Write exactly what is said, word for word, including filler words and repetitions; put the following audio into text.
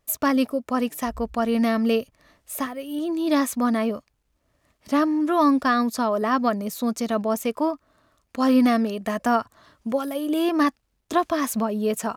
यसपालिको परीक्षाको परिणामले साह्रै निराश बनायो। राम्रो अङ्क आउँछ होला भन्ने सोचेर बसेको, परिणाम हेर्दा त बलैले मात्र पास भइएछ।